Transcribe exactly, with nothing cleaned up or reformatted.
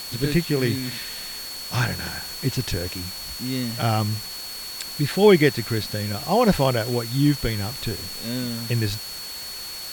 It's particularly, I don't know, it's a turkey. Yeah. Um, before we get to Christina, I want to find out what you've been up to uh, in this